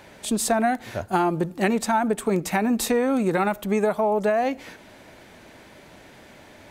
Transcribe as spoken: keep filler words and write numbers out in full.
Center, okay. um, but anytime between ten and two. You don't have to be there whole day.